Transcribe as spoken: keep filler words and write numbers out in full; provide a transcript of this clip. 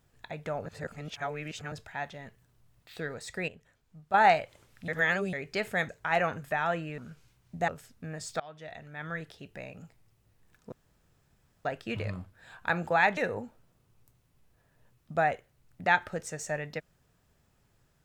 I don't control Weeby Schnell's pageant through a screen. But your brand will be very different. I don't value that nostalgia and memory keeping like you do. Mm-hmm. I'm glad you, but that puts us at a different